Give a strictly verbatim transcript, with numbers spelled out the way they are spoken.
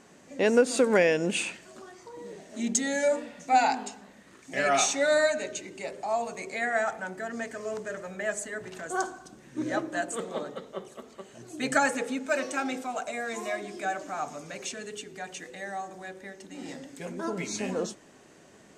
in the syringe. You do, but make sure that you get all of the air out, and I'm going to make a little bit of a mess here because, yep, that's the one. Because if you put a tummy full of air in there, you've got a problem. Make sure that you've got your air all the way up here to the end.